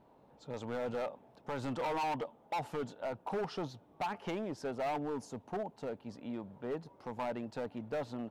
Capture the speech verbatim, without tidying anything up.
So as we heard, uh, President Hollande offered uh, cautious backing. He says, I will support Turkey's E U bid, providing Turkey doesn't